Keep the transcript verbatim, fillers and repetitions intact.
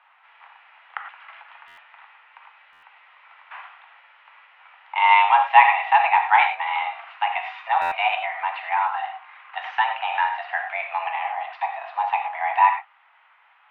And one second, it sounded like a bright, man. It's like a snowy day here in Montreal, but the sun came out just for a brief moment. I never expected this. One second, I'll be right back.